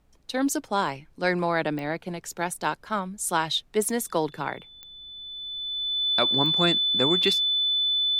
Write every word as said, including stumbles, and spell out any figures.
Terms apply. Learn more at americanexpress.com slash business gold card. At one point, there were just